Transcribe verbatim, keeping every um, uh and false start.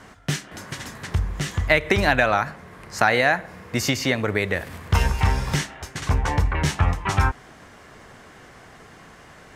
Acting adalah saya di sisi yang berbeda.